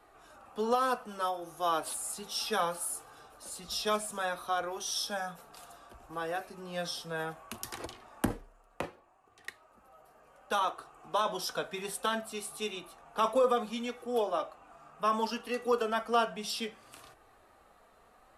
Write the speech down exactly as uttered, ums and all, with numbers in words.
Платно у вас сейчас. Сейчас, моя хорошая. Моя ты нежная. Так, бабушка, перестаньте истерить. Какой вам гинеколог? Вам уже три года на кладбище